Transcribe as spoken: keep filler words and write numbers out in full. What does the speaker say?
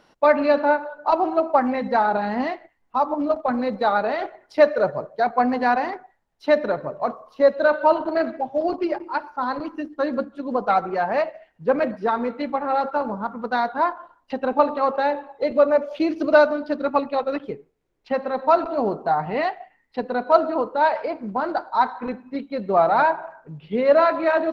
पढ़ लिया था। अब हम लोग पढ़ने जा रहे हैं अब हम लोग पढ़ने जा रहे हैं क्षेत्रफल। क्या पढ़ने जा रहे हैं? क्षेत्रफल। और क्षेत्रफल को मैं बहुत ही आसानी से सभी बच्चों को बता दिया है। जब मैं ज्यामिति पढ़ा रहा था वहां पे बताया था क्षेत्रफल क्या होता है। एक बार मैं फिर से बता दूं क्षेत्रफल क्या होता है। देखिए क्षेत्रफल जो होता है क्षेत्रफल जो होता है एक बंद आकृति के द्वारा घेरा गया जो